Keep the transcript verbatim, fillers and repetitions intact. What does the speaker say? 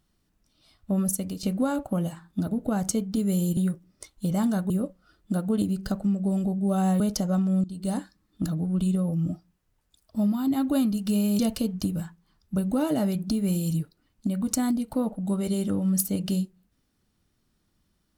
Omusege kye gwakola nga gukwata eddiba eryo era nga guyo nga gulibikka ku mugongo gwa gwetaba mu ndiga nga gubulira omwo. Omwana gw'endiga ejjako eddiba bwe gwalaba eddiba eryo ne gutandika okugoberera omusege.